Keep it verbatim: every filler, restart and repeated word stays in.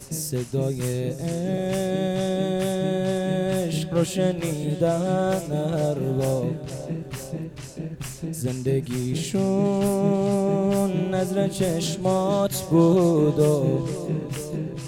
صدای عشق رو شنیدن ارباب زندگیشون نظر چشمات بود و